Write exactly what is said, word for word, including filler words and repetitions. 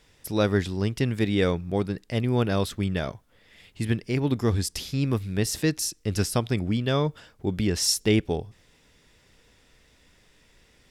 to leverage LinkedIn video more than anyone else we know. He's been able to grow his team of misfits into something we know will be a staple.